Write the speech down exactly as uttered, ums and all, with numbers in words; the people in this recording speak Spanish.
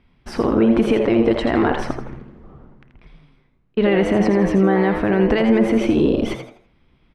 veintisiete, veintiocho de marzo. Y regresé hace una semana, fueron tres meses y